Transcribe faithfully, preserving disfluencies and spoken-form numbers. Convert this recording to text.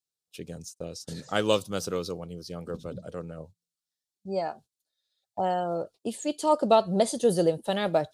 against us. And I loved Mesut Ozil when he was younger, but I don't know. Yeah. Uh, if we talk about Mesut Ozil in Fenerbahce,